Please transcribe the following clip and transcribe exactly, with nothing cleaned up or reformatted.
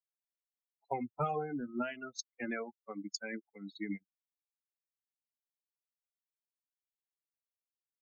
Compiling a Linux kernel can be time-consuming.